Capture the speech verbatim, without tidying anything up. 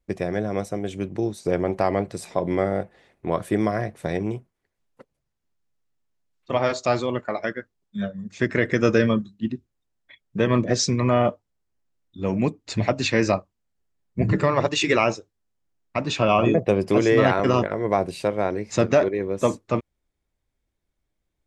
بتعملها مثلا مش بتبوظ زي ما انت عملت صحاب ما واقفين معاك، فاهمني؟ صراحة يا اسطى عايز اقول لك على حاجة. يعني فكرة كده دايما بتجيلي. دايما بحس ان انا لو مت محدش هيزعل. ممكن كمان محدش يجي العزاء. محدش يا عم هيعيط. انت بتقول حاسس ان ايه يا انا عم؟ يا كده عم بعد الشر عليك، انت بتصدق. بتقول ايه طب بس؟ طب